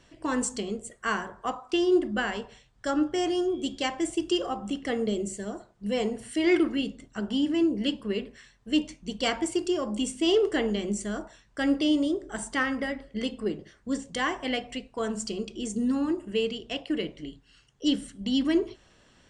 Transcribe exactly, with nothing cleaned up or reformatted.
constants are obtained by comparing the capacity of the condenser when filled with a given liquid with the capacity of the same condenser containing a standard liquid whose dielectric constant is known very accurately. If D one